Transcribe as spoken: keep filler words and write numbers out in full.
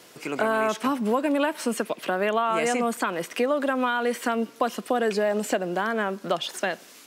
kilograma viška? Pa, boga mi, lepo sam se popravila. Jedno osamnaest kilograma, ali sam posle poređaja jedno sedam dana došla sve